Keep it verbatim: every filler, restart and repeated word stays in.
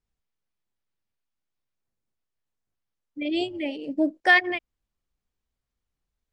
नहीं नहीं, हुक्का नहीं।